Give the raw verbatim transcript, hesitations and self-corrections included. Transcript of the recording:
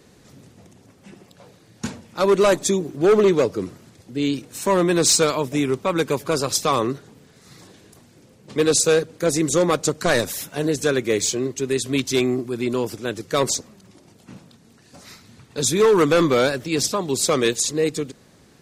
I would like to warmly welcome the Foreign Minister of the Republic of Kazakhstan, Minister Kazim-Jomart Tokayev, and his delegation to this meeting with the North Atlantic Council. As we all remember, at the Istanbul summit, NATO